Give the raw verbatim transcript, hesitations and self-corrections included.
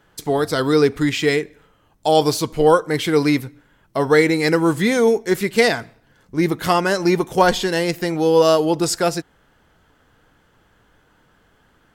Sports. I really appreciate all the support. Make sure to leave a rating and a review if you can. Leave a comment, leave a question, anything. We'll uh, we'll discuss it.